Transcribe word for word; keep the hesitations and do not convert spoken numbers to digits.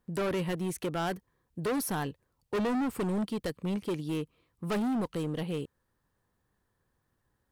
دور حدیث کے بعد دو سال علوم و فنون کی تکمیل کے لیے وہیں مقیم رہے۔